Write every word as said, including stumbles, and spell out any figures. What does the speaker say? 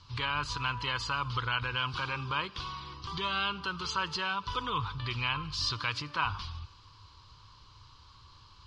Semoga senantiasa berada dalam keadaan baik dan tentu saja penuh dengan sukacita.